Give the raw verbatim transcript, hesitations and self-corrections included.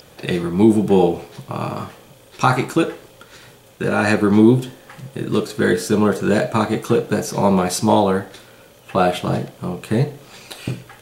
a removable uh, pocket clip that I have removed. It looks very similar to that pocket clip that's on my smaller flashlight. Okay.